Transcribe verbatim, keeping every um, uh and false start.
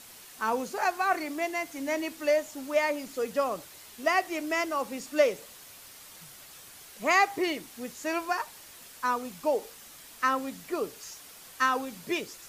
And whosoever remaineth in any place where he sojourned, let the men of his place help him with silver and with gold and with goods and with beasts